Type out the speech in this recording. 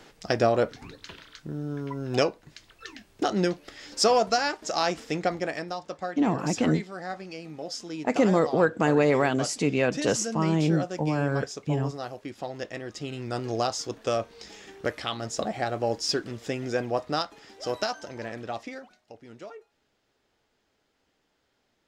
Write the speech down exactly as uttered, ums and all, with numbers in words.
I doubt it. Mm, nope. Nothing new. So with that, I think I'm going to end off the part. You know, here. I Sorry can, for having a mostly I can work my way around the studio just fine. Of the game, or, I suppose, you know. And I hope you found it entertaining nonetheless with the, the comments that I had about certain things and whatnot. So with that, I'm going to end it off here. Hope you enjoyed.